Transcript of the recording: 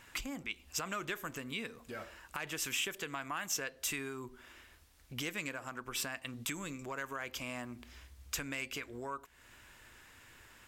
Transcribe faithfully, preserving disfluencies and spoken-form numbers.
can be. Because I'm no different than you. Yeah. I just have shifted my mindset to giving it one hundred percent and doing whatever I can to make it work.